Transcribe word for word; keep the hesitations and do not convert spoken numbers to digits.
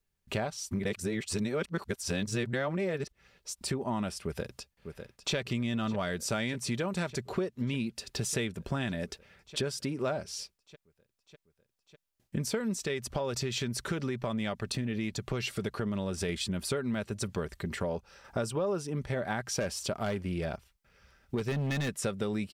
Too honest with it. With it. Checking in on Wired Science, you don't have to quit meat to save the planet. Just eat less. In certain states, politicians could leap on the opportunity to push for the criminalization of certain methods of birth control, as well as impair access to I V F. Within minutes of the leak